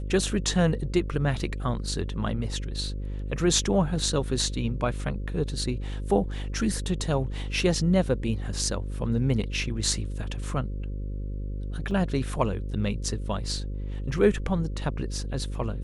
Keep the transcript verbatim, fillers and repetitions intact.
Just return a diplomatic answer to my mistress, and restore her self-esteem by frank courtesy, for, truth to tell, she has never been herself from the minute she received that affront." I gladly followed the maid's advice, and wrote upon the tablets as follows.